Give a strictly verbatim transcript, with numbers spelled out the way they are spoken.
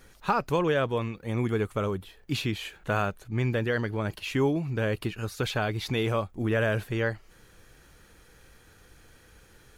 Hát valójában én úgy vagyok vele, hogy is-is. Tehát minden gyermekban egy kis jó, de egy kis összeság is néha úgy elelfér.